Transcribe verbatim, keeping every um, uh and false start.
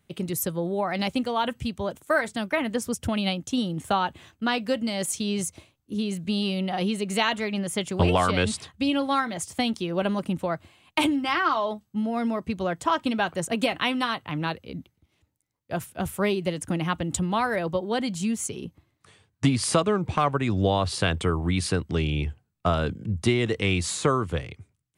it can do civil war. And I think a lot of people at first, now granted, this was twenty nineteen, thought, my goodness, he's he's being, uh, he's exaggerating the situation. Alarmist. Being alarmist. Thank you. What I'm looking for. And now more and more people are talking about this. Again, I'm not, I'm not af- afraid that it's going to happen tomorrow, but what did you see? The Southern Poverty Law Center recently uh, did a survey